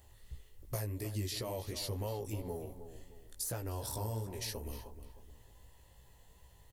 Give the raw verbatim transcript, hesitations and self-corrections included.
بنده شاه شماییم و ثناخوان شما.